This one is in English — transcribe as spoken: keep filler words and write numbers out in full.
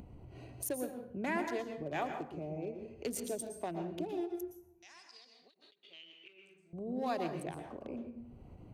So if magic without the K is just fun and games, magic with the K is what exactly?